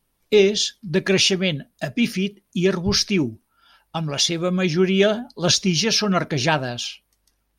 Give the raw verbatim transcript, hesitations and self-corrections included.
És de creixement epífit i arbustiu; en la seva majoria les tiges són arquejades.